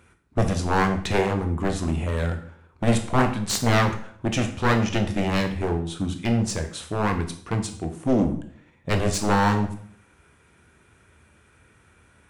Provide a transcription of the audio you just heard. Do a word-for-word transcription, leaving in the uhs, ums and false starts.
With his long tail and grizzly hair, with his pointed snout, which is plunged into the ant hills whose insects form its principal food, and his long